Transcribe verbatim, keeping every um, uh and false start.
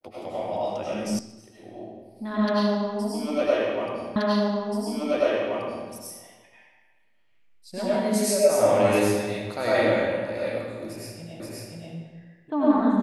とかがあったりするけど、なるほど。そのあたりはまだ、そのあたりはまだですね。ちなみに、西田さんはあれですね、海外の大学ですね。そうなん